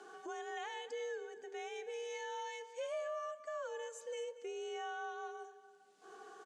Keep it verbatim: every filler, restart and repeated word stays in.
What'll I do with the baby, oh, if he won't go to sleep, oh?